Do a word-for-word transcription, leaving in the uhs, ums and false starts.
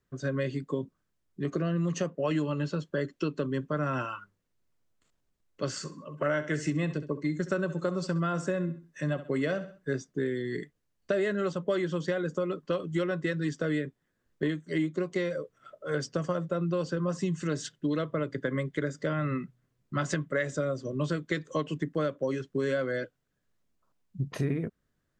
de México. Yo creo que hay mucho apoyo en ese aspecto también para, pues, para crecimiento, porque ellos están enfocándose más en, en apoyar. Este, está bien en los apoyos sociales, todo, todo, yo lo entiendo y está bien. Pero yo, yo creo que está faltando hacer más infraestructura para que también crezcan más empresas o no sé qué otro tipo de apoyos puede haber. Sí,